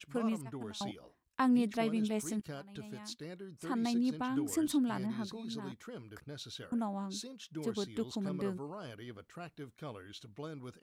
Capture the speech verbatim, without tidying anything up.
फोरनि जाहोनाव आंनि ड्राइभिं लाइसेन्स बानायनाया साननायनि बांसिन सम लानो हागौ होनना उनाव आं जोबोद दुखु मोनदों।